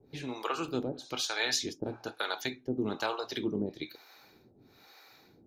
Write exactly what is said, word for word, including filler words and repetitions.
Hi ha nombrosos debats per saber si es tracta en efecte d'una taula trigonomètrica.